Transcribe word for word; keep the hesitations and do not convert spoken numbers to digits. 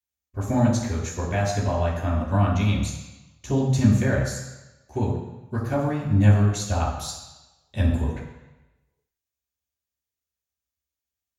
Performance coach for basketball icon LeBron James told Tim Ferriss, quote, "Recovery never stops," end quote.